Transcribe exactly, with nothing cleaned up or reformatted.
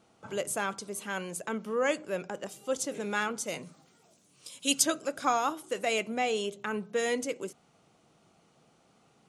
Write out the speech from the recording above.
tablets out of his hands and broke them at the foot of the mountain. He took the calf that they had made and burned it with